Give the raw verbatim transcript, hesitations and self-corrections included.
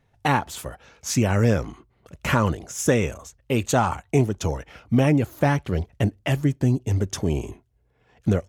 Apps for C R M, accounting, sales, H R, inventory, manufacturing, and everything in between. And they're